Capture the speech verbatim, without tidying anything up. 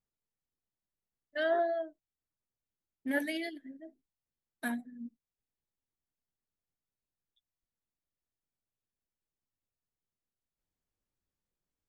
No, ¿no has leído el libro? Ah,